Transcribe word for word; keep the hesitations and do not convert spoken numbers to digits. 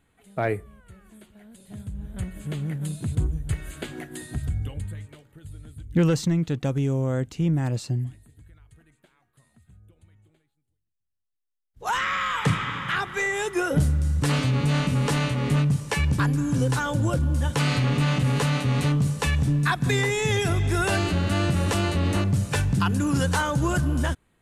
Bye. You're listening to W O R T Madison. Wow, I feel good. I knew that I wouldn't. I feel good. I knew that I wouldn't.